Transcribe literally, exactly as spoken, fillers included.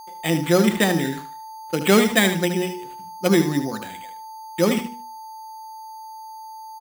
and Jody Sanders. So Jody Sanders making it. Let me reword that again. Jody